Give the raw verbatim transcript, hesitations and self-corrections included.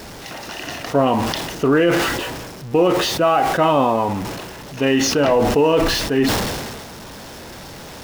from thrift books dot com. They sell books. They